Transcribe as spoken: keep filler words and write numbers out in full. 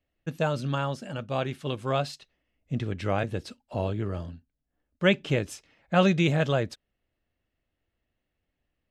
A thousand miles and a body full of rust into a drive that's all your own. Brake kits, L E D headlights,